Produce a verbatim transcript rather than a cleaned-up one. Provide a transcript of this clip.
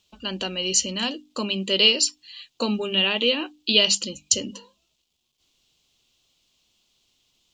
planta medicinal, com interès, com vulnerària i astringent.